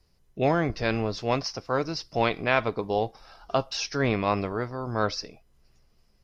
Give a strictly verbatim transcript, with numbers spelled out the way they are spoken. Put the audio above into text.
Warrington was once the furthest point navigable upstream on the River Mersey.